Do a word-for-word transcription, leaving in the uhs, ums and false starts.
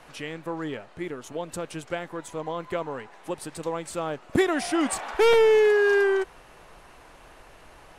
Jan Varia. Peters, one touches backwards for Montgomery. Flips it to the right side. Peters shoots.